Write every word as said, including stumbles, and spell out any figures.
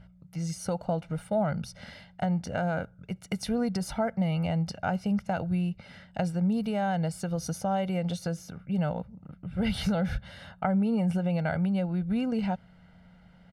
these so-called reforms. And uh, it's it's really disheartening. And I think that we, as the media and as civil society and just as, you know, regular Armenians living in Armenia, we really have